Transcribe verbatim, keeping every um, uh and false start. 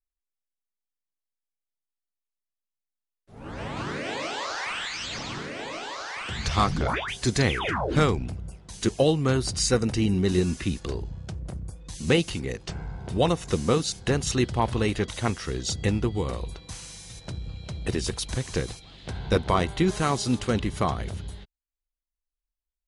Dhaka, today home to almost seventeen million people, making it one of the most densely populated countries in the world. It is expected that by two thousand twenty-five,